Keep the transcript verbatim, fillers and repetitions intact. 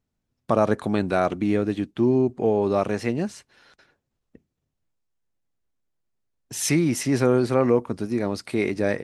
para recomendar videos de YouTube o dar reseñas. Sí, sí, eso, eso era loco. Entonces, digamos que ella